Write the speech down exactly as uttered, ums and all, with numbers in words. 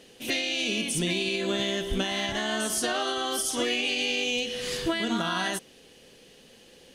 feeds me with manna so sweet when my